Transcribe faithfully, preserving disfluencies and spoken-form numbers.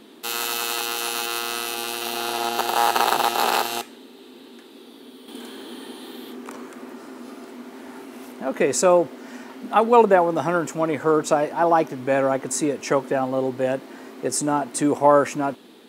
Okay, so I welded that with one hundred twenty hertz. I, I liked it better. I could see it choke down a little bit. It's not too harsh, not